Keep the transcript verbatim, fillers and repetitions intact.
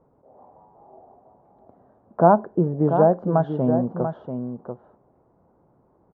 Как избежать мошенников?